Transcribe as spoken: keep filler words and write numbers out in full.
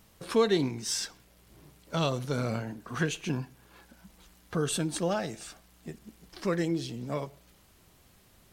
footings of the Christian person's life. It, footings, you know,